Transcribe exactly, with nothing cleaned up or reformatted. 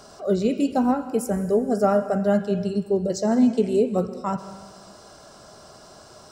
और ये भी कहा कि सन दो हज़ार पंद्रह की डील को बचाने के लिए वक्त हाथ